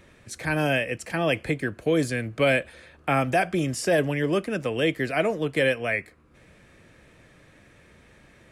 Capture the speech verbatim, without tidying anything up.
it's kind of it's kind of like pick your poison. But um, that being said, when you're looking at the Lakers, I don't look at it like